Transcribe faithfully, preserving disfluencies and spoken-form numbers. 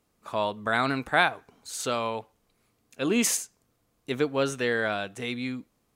called Brown and Proud. So at least if it was their uh, debut